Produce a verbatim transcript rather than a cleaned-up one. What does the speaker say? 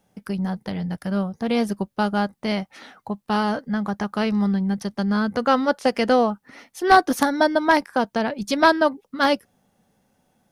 になってるんだけど、とりあえず ごパーセント があって、ごパーセント なんか高いものになっちゃったなとか思ってたけど、その後さんまんのマイク買ったらいちまんのマイク